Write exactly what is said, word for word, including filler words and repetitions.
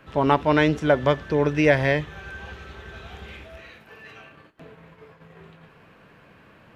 पौना पौना इंच लगभग तोड़ दिया है।